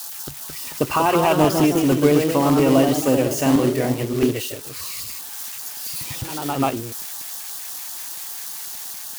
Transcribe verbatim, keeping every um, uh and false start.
The party had no seats in the British Columbia Legislative Assembly during his leadership. Not you.